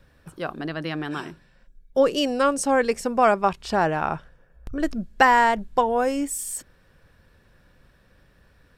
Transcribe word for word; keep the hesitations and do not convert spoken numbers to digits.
Ja, men det var det jag menar. Och innan så har det liksom bara varit så här... lite bad boys.